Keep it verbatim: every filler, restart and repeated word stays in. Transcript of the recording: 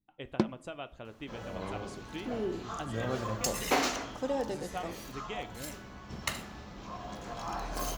את המצב ההתחלתי ואת המצב הסופי, אז זה...これは出てきた。זה גג.